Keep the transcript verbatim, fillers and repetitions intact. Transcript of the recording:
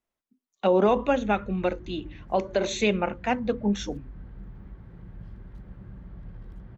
Europa es va convertir el tercer mercat de consum.